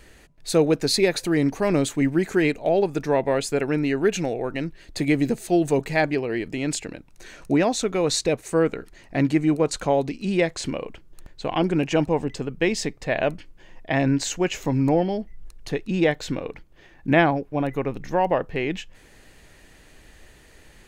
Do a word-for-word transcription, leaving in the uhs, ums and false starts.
So with the C X three and Kronos, we recreate all of the drawbars that are in the original organ to give you the full vocabulary of the instrument. We also go a step further and give you what's called E X mode. So I'm going to jump over to the Basic tab and switch from normal to E X mode. Now, when I go to the drawbar page,